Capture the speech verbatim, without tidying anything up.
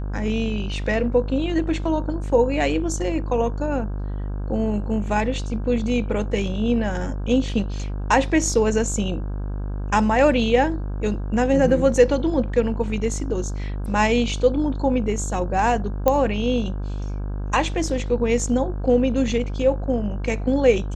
Aí espera um pouquinho e depois coloca no fogo. E aí você coloca com, com vários tipos de proteína. Enfim, as pessoas, assim, a maioria, eu, na verdade eu vou Uhum. dizer todo mundo, porque eu nunca ouvi desse doce, mas todo mundo come desse salgado, porém, as pessoas que eu conheço não comem do jeito que eu como, que é com leite.